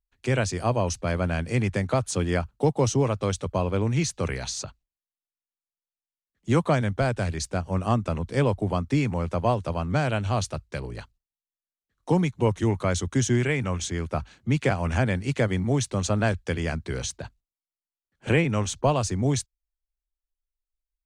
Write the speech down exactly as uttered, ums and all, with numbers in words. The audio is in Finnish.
keräsi avauspäivänään eniten katsojia koko suoratoistopalvelun historiassa. Jokainen päätähdistä on antanut elokuvan tiimoilta valtavan määrän haastatteluja. Comic Book-julkaisu kysyi Reynoldsilta, mikä on hänen ikävin muistonsa näyttelijän työstä. Reynolds palasi muist